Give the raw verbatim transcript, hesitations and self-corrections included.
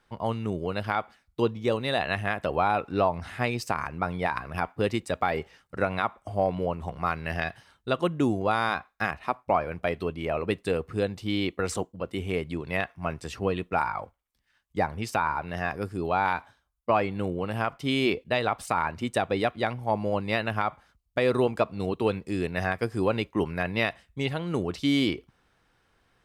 เอาหนูนะครับตัวเดียวนี่แหละนะฮะแต่ว่าลองให้สารบางอย่างนะครับเพื่อที่จะไประงับฮอร์โมนของมันนะฮะแล้วก็ดูว่าอ่ะถ้าปล่อยมันไปตัวเดียวแล้วไปเจอเพื่อนที่ประสบอุบัติเหตุอยู่เนี่ยมันจะช่วยหรือเปล่าอย่างที่สามนะฮะก็คือว่าปล่อยหนูนะครับที่ได้รับสารที่จะไปยับยั้งฮอร์โมนเนี้ยนะครับไปรวมกับหนูตัวอื่นนะฮะก็คือว่าในกลุ่มนั้นเนี่ยมีทั้งหนูที่